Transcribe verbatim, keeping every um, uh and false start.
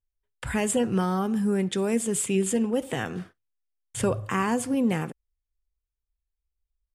present mom who enjoys the season with them. So as we navigate